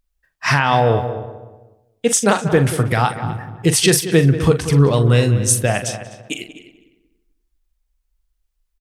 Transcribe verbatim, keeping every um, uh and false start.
how it's not been forgotten. It's just been put through a lens that it,